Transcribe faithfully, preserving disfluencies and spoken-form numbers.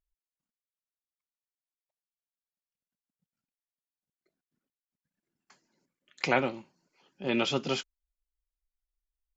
Claro, eh, nosotros